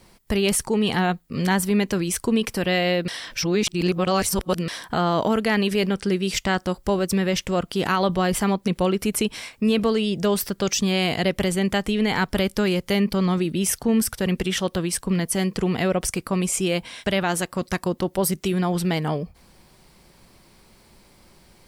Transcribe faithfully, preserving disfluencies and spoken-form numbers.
prieskumy a nazvime to výskumy, ktoré šújštili orgány v jednotlivých štátoch, povedzme vé štyri alebo aj samotní politici, neboli dostatočne reprezentatívne a preto je tento nový výskum, s ktorým prišlo to výskumné centrum Európskej komisie, pre vás ako takouto pozitívnou zmenou.